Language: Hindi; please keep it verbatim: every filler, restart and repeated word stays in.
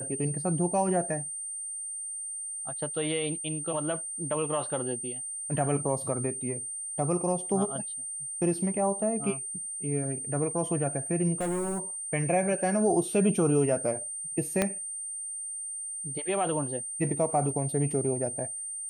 है तो इनके साथ धोखा हो जाता है। अच्छा, तो ये इन, इनको मतलब डबल क्रॉस कर देती है। डबल क्रॉस कर देती है। डबल क्रॉस तो हाँ होता है। अच्छा। फिर इसमें क्या होता है कि हाँ ये डबल क्रॉस हो जाता है, फिर इनका जो पेन ड्राइव रहता है ना वो उससे भी चोरी हो जाता है। किससे? दीपिका पादुकोण से। दीपिका पादुकोण से भी चोरी हो जाता है।